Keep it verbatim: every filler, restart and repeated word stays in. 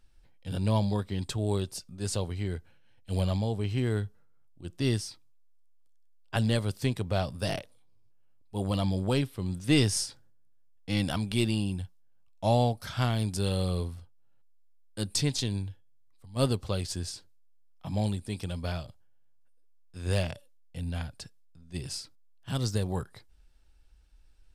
And I know I'm working towards this over here. And when I'm over here with this, I never think about that. But when I'm away from this and I'm getting all kinds of attention from other places, I'm only thinking about that and not this. How does that work?